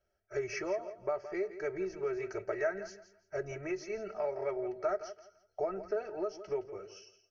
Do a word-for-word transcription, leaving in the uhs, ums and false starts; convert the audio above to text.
Això va fer que bisbes i capellans animessin als revoltats contra les tropes.